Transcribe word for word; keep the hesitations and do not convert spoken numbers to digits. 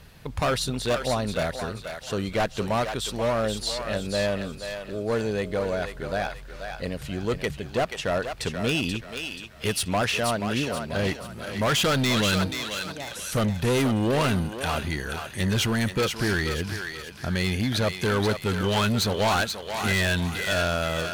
Parsons at linebacker. So you got DeMarcus Lawrence, and then well, where do they go after that? And if you look at the depth chart, to me, it's Marshawn Kneeland. Hey, Marshawn Kneeland, from day one out here in this ramp-up period, I mean, he's up there with the ones a lot, and uh,